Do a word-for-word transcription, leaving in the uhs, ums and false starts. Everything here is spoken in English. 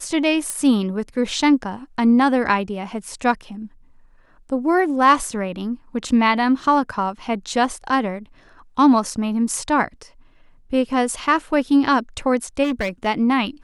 Yesterday's scene with Grushenka, another idea had struck him. The word lacerating, which Madame Holikov had just uttered, almost made him start, because half waking up towards daybreak that night